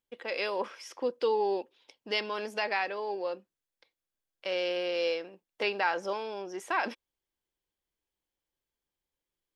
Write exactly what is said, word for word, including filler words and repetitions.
Eu escuto Demônios da Garoa, é, Trem das Onze, sabe?